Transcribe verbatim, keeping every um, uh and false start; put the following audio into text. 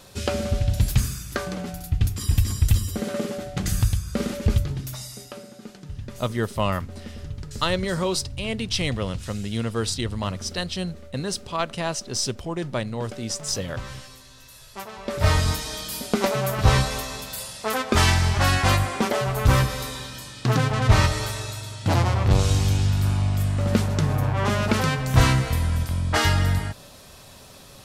of your farm. I am your host, Andy Chamberlain from the University of Vermont Extension, and this podcast is supported by Northeast S A R E.